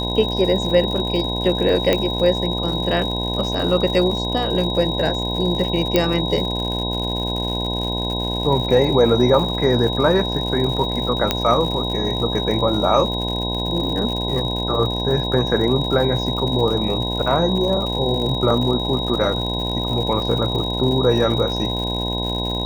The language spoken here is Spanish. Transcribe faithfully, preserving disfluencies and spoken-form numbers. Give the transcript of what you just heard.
qué quieres ver, porque yo creo que aquí puedes encontrar, o sea, lo que te gusta lo encuentras definitivamente. Ok, bueno, digamos que de playas estoy un poquito cansado porque es lo que tengo al lado. ¿No? Entonces pensaría en un plan así como de montaña o un plan muy cultural, así como conocer la cultura y algo así.